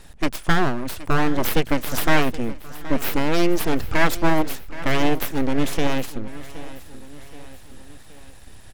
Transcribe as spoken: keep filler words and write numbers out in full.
It follows formed a secret society with names and passwords, grades and initiation.